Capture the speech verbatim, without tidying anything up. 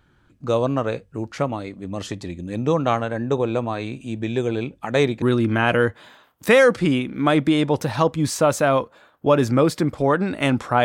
ഗവർണറെ രൂക്ഷമായി വിമർശിച്ചിരിക്കുന്നു. എന്തുകൊണ്ടാണ് രണ്ട് കൊല്ലമായി ഈ ബില്ലുകളിൽ അടയിരിക്കുന്നത്? Really matter. Therapy might be able to help you suss out what is most important and prioritize